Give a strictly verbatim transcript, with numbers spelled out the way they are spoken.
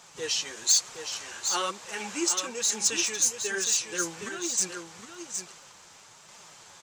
issues. Issues. Um, and these two um, nuisance issues, two nuisance there's, issues, there really isn't.